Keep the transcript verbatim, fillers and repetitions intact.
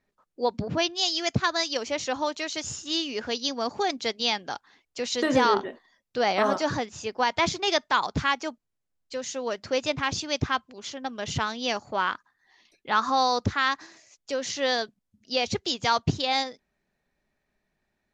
我不会念，因为他们有些时候就是西语和英文混着念的，就是叫 对, 对, 对, 对, 对然后就很奇怪、嗯、但是那个岛它就就是我推荐它是因为它不是那么商业化，然后它就是也是比较偏